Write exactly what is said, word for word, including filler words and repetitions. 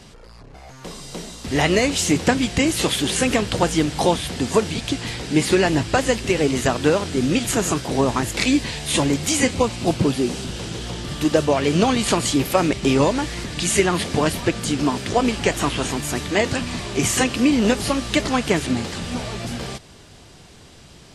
La neige s'est invitée sur ce cinquante-troisième cross de Volvic, mais cela n'a pas altéré les ardeurs des mille cinq cents coureurs inscrits sur les dix épreuves proposées. Tout d'abord les non licenciés femmes et hommes qui s'élancent pour respectivement trois mille quatre cent soixante-cinq mètres et cinq mille neuf cent quatre-vingt-quinze mètres.